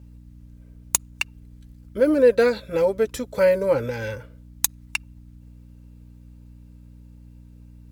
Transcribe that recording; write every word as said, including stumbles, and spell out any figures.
Memene da na wobetu kwan no ana?